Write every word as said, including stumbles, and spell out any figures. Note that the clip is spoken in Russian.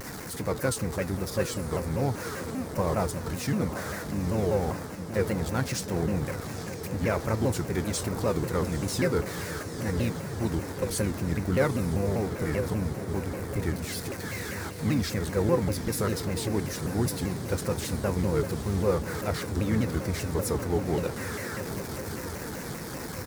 Подкаст не уходил достаточно давно, по разным причинам, но это не значит, что он умер. Я продолжу периодически выкладывать разные беседы, они будут абсолютно нерегулярны, но при этом будут периодически. Нынешний разговор мы записали с моей сегодняшней гостью достаточно давно, это было аж в июне две тысячи двадцатого года.